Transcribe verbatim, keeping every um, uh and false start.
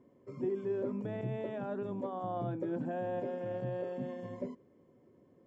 दिल में अरमान है।